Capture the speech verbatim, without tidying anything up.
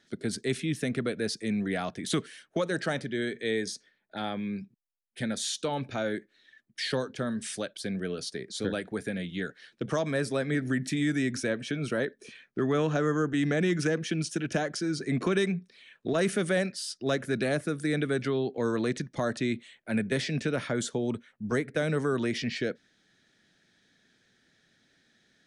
Because if you think about this in reality, so what they're trying to do is um, kind of stomp out short-term flips in real estate. So sure. like within a year. The problem is, let me read to you the exemptions, right? There will, however, be many exemptions to the taxes, including life events like the death of the individual or related party, in addition to the household, breakdown of a relationship,